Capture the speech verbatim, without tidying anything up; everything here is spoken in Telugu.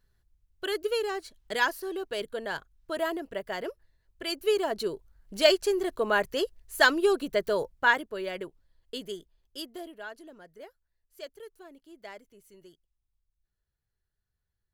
పృథ్వీరాజ్ రాసోలో పేర్కొన్న పురాణం ప్రకారం, పృథ్వీరాజు జైచంద్ర కుమార్తె సంయోగితతో పారిపోయాడు, ఇది ఇద్దరు రాజుల మధ్య శత్రుత్వానికి దారితీసింది.